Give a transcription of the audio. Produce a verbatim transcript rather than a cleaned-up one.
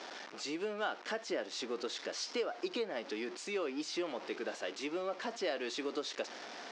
自分は価値ある仕事しかしてはいけないという強い意志を持ってください。自分は価値ある仕事しか